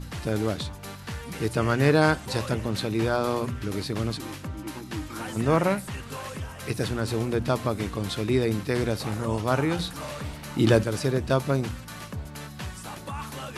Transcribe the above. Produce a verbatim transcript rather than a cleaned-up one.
del Valle. De esta manera ya están consolidados lo que se conoce como Andorra. Esta es una segunda etapa que consolida e integra esos nuevos barrios. Y la tercera etapa